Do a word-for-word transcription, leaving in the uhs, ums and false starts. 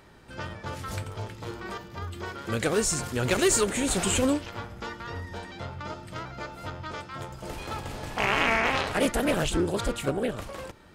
Mais regardez ces, mais regardez ces enculés, ils sont tous sur nous. Allez ta mère, j'ai une grosse tête, tu vas mourir.